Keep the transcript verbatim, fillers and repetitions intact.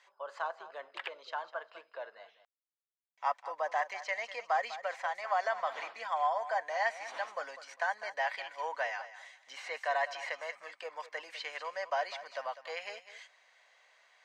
और साथ ही घंटी के निशान पर क्लिक कर दें। आपको बताते चलें कि बारिश बरसाने वाला मगरिबी हवाओं का नया सिस्टम बलूचिस्तान में दाखिल हो गया, जिससे कराची समेत मुल्क के मुख्तलिफ शहरों में बारिश मुतवक्के है।